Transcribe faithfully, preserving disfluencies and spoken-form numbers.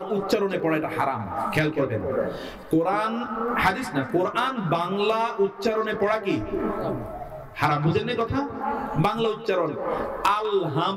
উচ্চারণে পড়া এটা হারাম। খেয়াল করবেন, কোরআন হাদিস না, কোরআন বাংলা উচ্চারণে পড়া কি হারাম। বুঝেন না কথা? বাংলা উচ্চারণ আলহাম